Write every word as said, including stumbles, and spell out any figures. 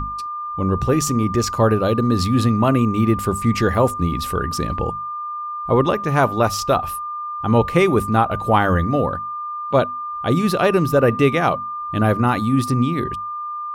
when replacing a discarded item is using money needed for future health needs, for example. I would like to have less stuff. I'm okay with not acquiring more, but I use items that I dig out and I have not used in years.